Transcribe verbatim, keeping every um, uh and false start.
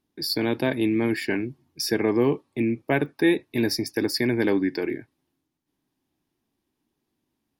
Sonata in Motion se rodó en parte en las instalaciones del auditorio.